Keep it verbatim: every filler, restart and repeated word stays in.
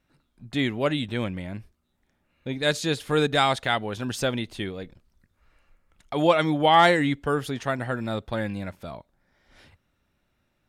dude, what are you doing, man? Like, that's just for the Dallas Cowboys, number seventy-two. Like, what? I mean, why are you purposely trying to hurt another player in the N F L?